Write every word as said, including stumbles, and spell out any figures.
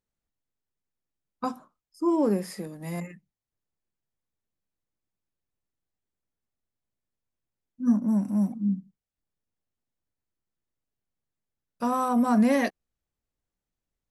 あ、そうですよね。うんうんうんうん。ああ、まあね。